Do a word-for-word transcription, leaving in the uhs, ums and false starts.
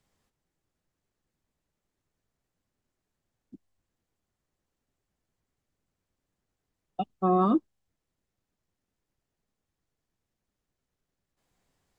Ó,